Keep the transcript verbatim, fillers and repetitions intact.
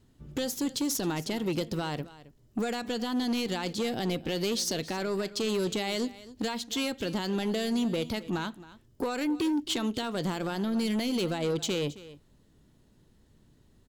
પ્રસ્તુત છે સમાચાર વિગતવાર। વડાપ્રધાન અને રાજ્ય અને પ્રદેશ સરકારો વચ્ચે યોજાયેલ રાષ્ટ્રીય પ્રધાનમંડળની બેઠકમાં ક્વોરન્ટીન ક્ષમતા વધારવાનો નિર્ણય લેવાયો છે।